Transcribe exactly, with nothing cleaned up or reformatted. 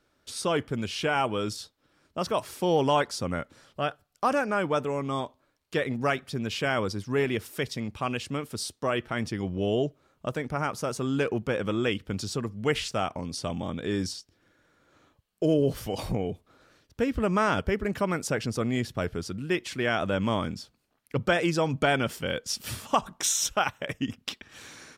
soap in the showers. That's got four likes on it. Like, I don't know whether or not getting raped in the showers is really a fitting punishment for spray painting a wall. I think perhaps that's a little bit of a leap, and to sort of wish that on someone is awful. People are mad. People in comment sections on newspapers are literally out of their minds. I bet he's on benefits. Fuck's sake.